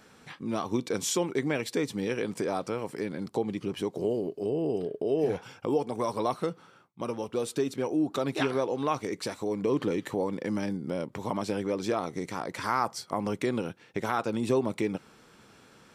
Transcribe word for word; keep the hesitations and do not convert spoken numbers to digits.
Nou goed, en soms, ik merk steeds meer in het theater of in, in comedyclubs ook, oh, oh, oh. Ja. Er wordt nog wel gelachen, maar er wordt wel steeds meer, oeh, kan ik hier ja. wel om lachen? Ik zeg gewoon doodleuk, gewoon in mijn uh, programma zeg ik wel eens, ja, ik, ik haat andere kinderen. Ik haat er niet zomaar kinderen.